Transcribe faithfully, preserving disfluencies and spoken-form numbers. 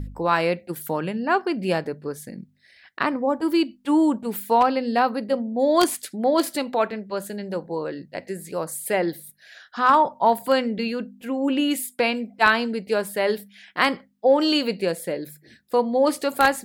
required to fall in love with the other person? And what do we do to fall in love with the most, most important person in the world? That is yourself. How often do you truly spend time with yourself and only with yourself? For most of us,